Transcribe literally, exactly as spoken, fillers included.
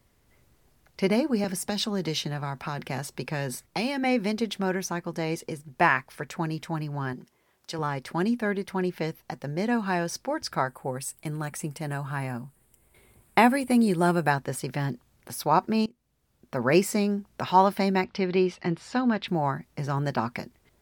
Today we have a special edition of our podcast because A M A Vintage Motorcycle Days is back for twenty twenty-one, July twenty-third to twenty-fifth at the Mid-Ohio Sports Car Course in Lexington, Ohio. Everything you love about this event, the swap meet, the racing, the Hall of Fame activities, and so much more is on the docket.